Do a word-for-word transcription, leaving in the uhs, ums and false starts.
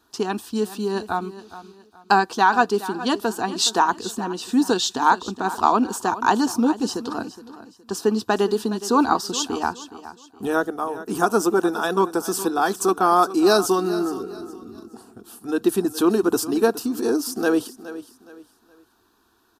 viel, viel ähm, äh, klarer definiert, was eigentlich stark ist, nämlich physisch stark. Und bei Frauen ist da alles Mögliche drin. Das finde ich bei der Definition auch so schwer. Ja, genau. Ich hatte sogar den Eindruck, dass es vielleicht sogar eher so ein, eine Definition über das Negativ ist, nämlich